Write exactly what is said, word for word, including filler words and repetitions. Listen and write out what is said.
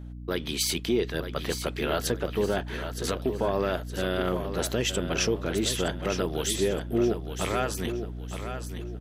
логистики. Это потребкооперация, которая закупала э, достаточно большое количество продовольствия у разных